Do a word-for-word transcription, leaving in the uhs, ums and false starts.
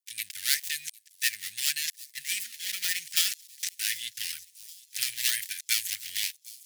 giving directions, setting reminders, and even automating tasks to save you time. Don't worry if that sounds like a lot.